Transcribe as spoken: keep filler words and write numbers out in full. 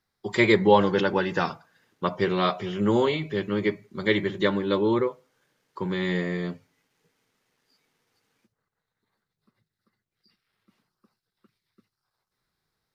ok che è buono per la qualità, ma per, la- per noi, per noi che magari perdiamo il lavoro, come...